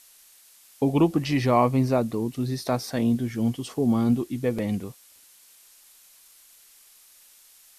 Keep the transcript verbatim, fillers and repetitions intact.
O grupo de jovens adultos está saindo juntos fumando e bebendo.